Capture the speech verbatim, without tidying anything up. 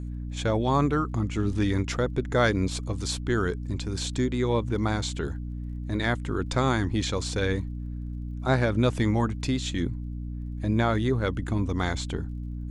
shall wander under the intrepid guidance of the Spirit into the studio of the Master, and after a time he shall say, I have nothing more to teach you, and now you have become the Master.